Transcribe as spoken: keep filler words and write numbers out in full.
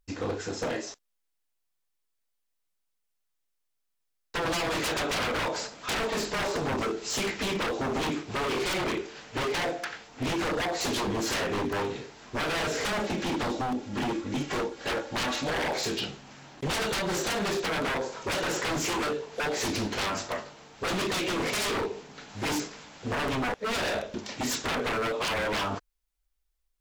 physical exercise. So now we have a paradox. How it is possible that sick people who breathe very heavy, they have little oxygen inside their body, whereas healthy people who breathe little have much more oxygen? In order to understand this paradox, let us consider oxygen transport. When we take inhale, this volume of air is spread over our lungs.